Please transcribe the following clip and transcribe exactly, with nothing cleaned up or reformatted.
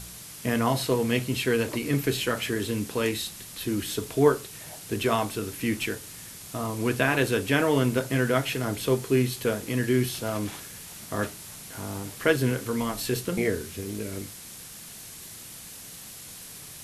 and also making sure that the infrastructure is in place to support the jobs of the future. Um, with that as a general in introduction, I'm so pleased to introduce um, our uh, president of Vermont System. Years, and um,